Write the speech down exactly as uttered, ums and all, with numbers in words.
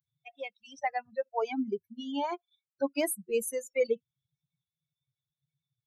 कि एटलीस्ट अगर मुझे पोयम लिखनी है तो किस बेसिस पे लिख